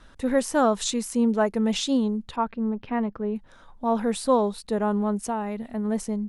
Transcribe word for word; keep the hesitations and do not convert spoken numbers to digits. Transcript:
To herself she seemed like a machine talking mechanically, while her soul stood on one side and listened.